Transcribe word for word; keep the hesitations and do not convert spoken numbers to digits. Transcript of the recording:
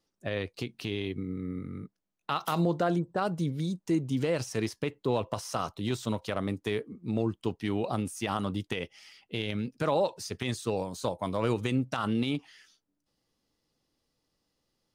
eh, che, che mh, ha, ha modalità di vite diverse rispetto al passato. Io sono chiaramente molto più anziano di te, e, però se penso, non so, quando avevo vent'anni,